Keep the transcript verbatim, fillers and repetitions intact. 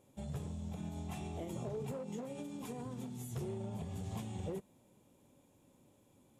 and all your dreams are still